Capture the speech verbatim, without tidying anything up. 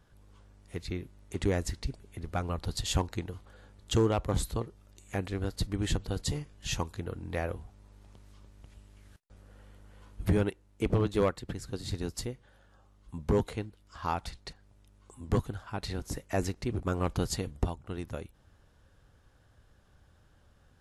এটি এটিও অ্যাডজেক্টিভ, এটি বাংলা অর্থ হচ্ছে সংকীর্ণ। চৌড়া প্রস্তর অ্যান্টোনিম হচ্ছে বিপরীত শব্দ হচ্ছে সংকীর্ণ, ন্যারো। এরপর যে ওয়ার্ডটি প্রেস করেছে সেটি হচ্ছে ব্রোকেন হার্টেড। ব্রোকেন হার্টেড হচ্ছে অ্যাডজেক্টিভ, বাংলা অর্থ হচ্ছে ভগ্ন হৃদয়।